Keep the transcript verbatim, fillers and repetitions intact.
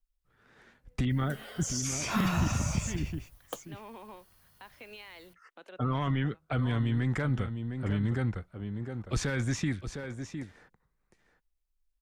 Tima, Tima, sí, sí. No, ah, genial. Otro no, a mí, a mí, a mí me encanta, a mí me encanta, a mí me encanta, a mí me encanta. O sea, es decir, o sea, es decir.